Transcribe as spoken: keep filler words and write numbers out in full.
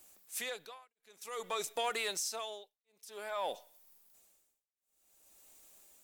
Fear God who can throw both body and soul into hell.